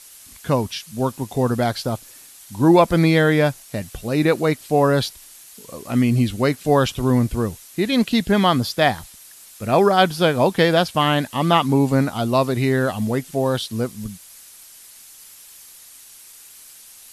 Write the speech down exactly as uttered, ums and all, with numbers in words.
coach, worked with quarterback stuff, grew up in the area, had played at Wake Forest. I mean, he's Wake Forest through and through. He didn't keep him on the staff. But Elrod's like, okay, that's fine. I'm not moving. I love it here. I'm Wake Forest. Live.